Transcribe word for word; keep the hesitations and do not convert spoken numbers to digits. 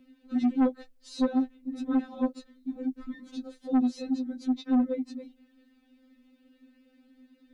Would you look, sir, into my heart, and prove to the full sentiments which animate me?